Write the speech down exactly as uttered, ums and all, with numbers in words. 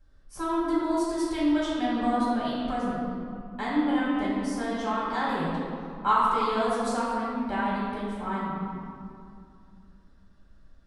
Some of the most distinguished members were in prison, and one of them, Sir John Eliot, after years of suffering, died in confinement.